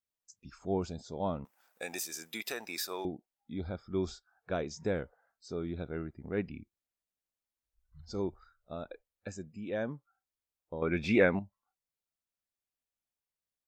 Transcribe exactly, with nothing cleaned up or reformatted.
d-force and so on. And this is a d twenty, so you have those guys there, so you have everything ready. So uh, as a D M or the G M,